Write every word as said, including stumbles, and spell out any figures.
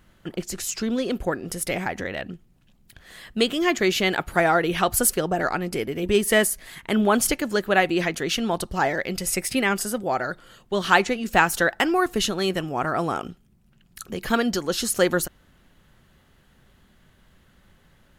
It's extremely important to stay hydrated. Making hydration a priority helps us feel better on a day-to-day basis, and one stick of Liquid I V Hydration Multiplier into sixteen ounces of water will hydrate you faster and more efficiently than water alone. They come in delicious flavors